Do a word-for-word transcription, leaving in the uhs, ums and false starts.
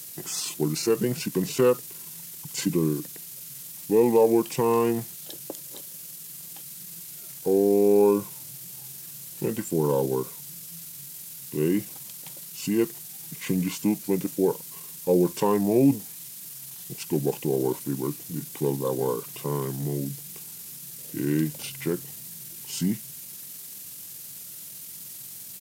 for the settings, you can set to the twelve hour time or twenty-four hour. Okay, see it? It changes to twenty-four hour time mode. Let's go back to our favorite, the twelve hour time mode. Okay, let's check. See?